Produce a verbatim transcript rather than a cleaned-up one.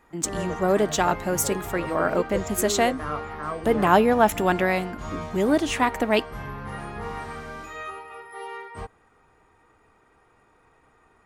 and you wrote a job posting for your open position, but now you're left wondering, will it attract the right